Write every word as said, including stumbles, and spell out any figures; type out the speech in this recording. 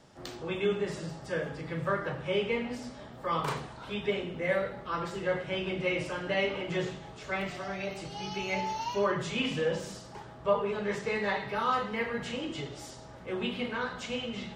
We knew this is to, to convert the pagans from keeping their, obviously their pagan day Sunday and just transferring it to keeping it for Jesus. But we understand that God never changes. And we cannot change